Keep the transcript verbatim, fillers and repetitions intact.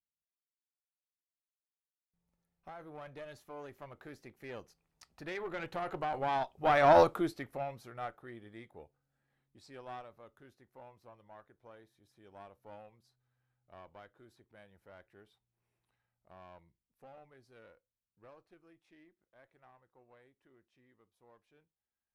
Hi everyone, Dennis Foley from Acoustic Fields. Today we're going to talk about why, why all acoustic foams are not created equal. You see a lot of acoustic foams on the marketplace. You see a lot of foams uh, by acoustic manufacturers. Um, foam is a relatively cheap, economical way to achieve absorption